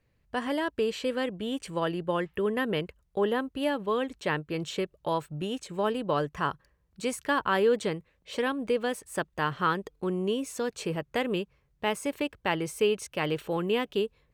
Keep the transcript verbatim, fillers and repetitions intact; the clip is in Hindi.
पहला पेशेवर beach volleyball tournament Olympia world championship of beach volleyball था, जिसका आयोजन श्रम दिवस सप्ताहांत उन्नीस सौ छिहत्तर में पैसिफ़िक पैलिसेड्स, कैलिफ़ोर्निया के